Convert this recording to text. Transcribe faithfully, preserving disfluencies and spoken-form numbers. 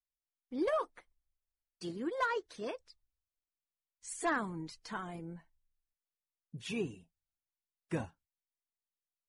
Look! Do you like it? Sound time. G, G.